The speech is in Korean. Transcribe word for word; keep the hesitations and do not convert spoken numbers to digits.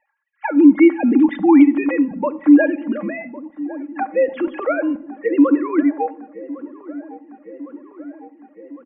인기 삼백육십오 일 되는 멋진 날을 기념해 답에 조촐한 세리머니를 올리고